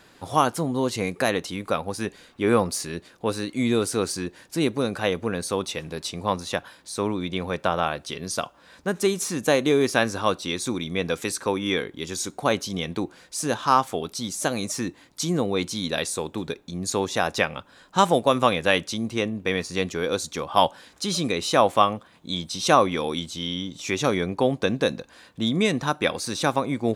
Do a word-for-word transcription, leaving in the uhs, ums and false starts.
花了这么多钱盖了体育馆或是游泳池或是娱乐设施，这也不能开也不能收钱的情况之下，收入一定会大大的减少。那这一次在六月三十号结束里面的 fiscal year， 也就是会计年度，是哈佛继上一次金融危机以来首度的营收下降啊。哈佛官方也在今天北美时间九月二十九号寄信给校方以及校友以及学校员工等等的，里面他表示校方预估